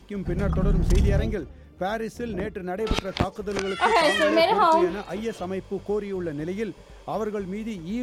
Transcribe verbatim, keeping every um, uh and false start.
பின்னர் தொடரும் செய்தி அரங்கில் பாரிஸில் நேற்று நடைபெற்ற தாக்குதல்களுக்கு ஐஎஸ் அமைப்பு கோரியுள்ள நிலையில் அவர்கள் மீது